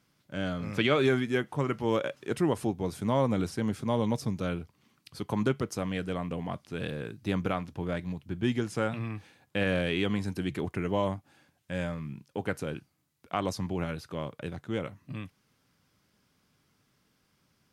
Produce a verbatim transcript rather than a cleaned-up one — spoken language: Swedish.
Um, mm. För jag, jag, jag kollade på, jag tror det var fotbollsfinalen eller semifinalen, något sånt där. Så kom det upp ett så här meddelande om att eh, det är en brand på väg mot bebyggelse. Mm. Eh, jag minns inte vilka orter det var. Eh, och att så här, alla som bor här ska evakuera. Mm.